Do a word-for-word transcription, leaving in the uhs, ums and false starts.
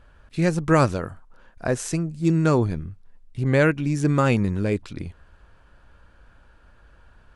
He has a brother. I think you know him. He married Lise Meinen lately.